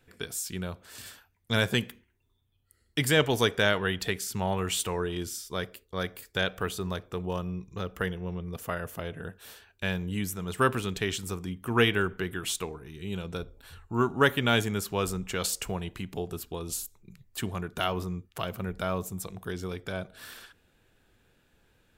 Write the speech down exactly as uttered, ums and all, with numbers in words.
this, you know? And I think examples like that, where you take smaller stories like like that person, like the one uh, pregnant woman, the firefighter, and use them as representations of the greater, bigger story, you know, that re- recognizing this wasn't just twenty people, this was two hundred thousand, five hundred thousand, something crazy like that.